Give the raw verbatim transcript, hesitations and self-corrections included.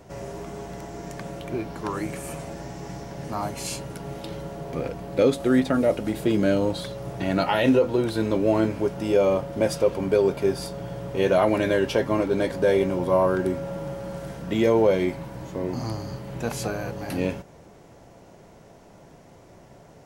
Good grief. Nice. But those three turned out to be females, and I ended up losing the one with the uh, messed up umbilicus. It, I went in there to check on it the next day, and it was already D O A. So mm, that's sad, man. Yeah.